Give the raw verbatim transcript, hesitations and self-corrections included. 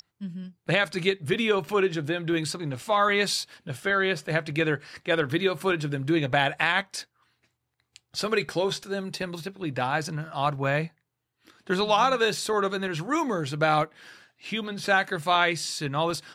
Mm-hmm. They have to get video footage of them doing something nefarious, nefarious. They have to gather, gather video footage of them doing a bad act. Somebody close to them typically dies in an odd way. There's a lot of this sort of, and there's rumors about human sacrifice and all this.